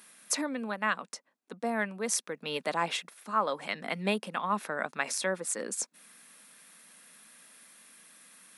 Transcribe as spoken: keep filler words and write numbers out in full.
Herman went out. The Baron whispered me that I should follow him and make an offer of my services.